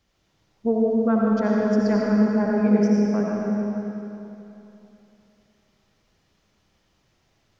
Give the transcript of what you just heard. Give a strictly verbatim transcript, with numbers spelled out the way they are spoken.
حقوق و مجوز جهانی برای استفاده